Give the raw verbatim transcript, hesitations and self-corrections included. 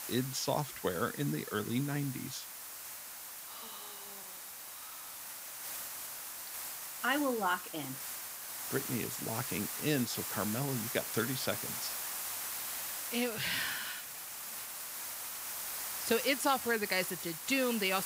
id Software in the early nineties. I will lock in. Brittany is locking in, so Carmela, you got thirty seconds. It, so id Software, the guys that did Doom, they also